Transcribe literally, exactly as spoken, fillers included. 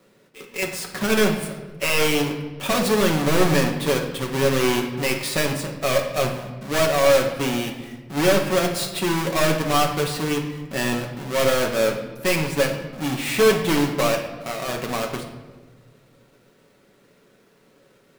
it's kind of a puzzling moment to, to really make sense of, of what are the real threats to our democracy and what are the things that we should do but our democracy